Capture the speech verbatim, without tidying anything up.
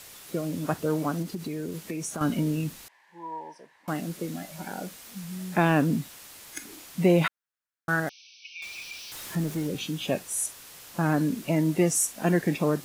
doing what they're wanting to do based on any rules or plans they might have. Mm-hmm. Um, they are kind of relationships. Um, and this under control